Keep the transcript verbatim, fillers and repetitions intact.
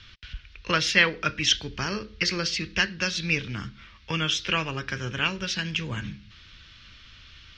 La seu episcopal és la ciutat d'Esmirna, on es troba la catedral de Sant Joan.